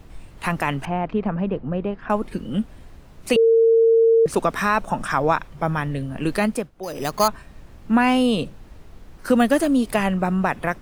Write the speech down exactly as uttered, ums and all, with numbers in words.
ทางการแพทย์ที่ทำให้เด็กไม่ได้เข้าถึงสิ่งสุขภาพของเขาอะประมาณนึงหรือการเจ็บป่วยแล้วก็ไม่คือมันก็จะมีการบำบัดรัก